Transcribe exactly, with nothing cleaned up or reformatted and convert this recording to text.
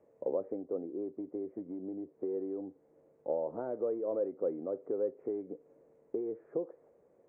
a washingtoni építésügyi minisztérium, a hágai amerikai nagykövetség és sok